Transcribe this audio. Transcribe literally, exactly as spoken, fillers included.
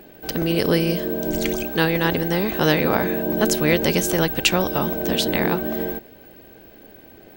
immediately... No, you're not even there? Oh, there you are. That's weird. I guess they like patrol. Oh, there's an arrow.